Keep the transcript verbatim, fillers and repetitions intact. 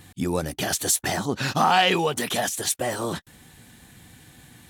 You want to cast a spell? I want to cast a spell.